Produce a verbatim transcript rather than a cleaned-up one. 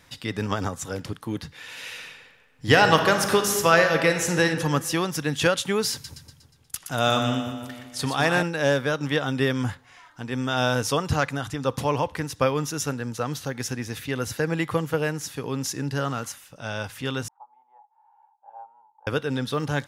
Geht in mein Herz rein, tut gut. Ja, noch ganz kurz zwei ergänzende Informationen zu den Church News. Ähm, zum einen äh, werden wir an dem, an dem äh, Sonntag, nachdem der Paul Hopkins bei uns ist, an dem Samstag ist ja diese Fearless Family Konferenz für uns intern als äh, Fearless. Er wird an dem Sonntag